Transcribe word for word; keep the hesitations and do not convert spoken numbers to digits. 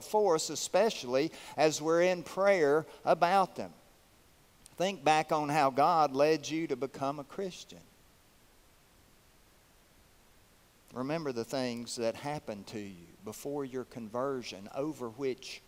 for us, especially as we're in prayer about them. Think back on how God led you to become a Christian. Remember the things that happened to you before your conversion, over which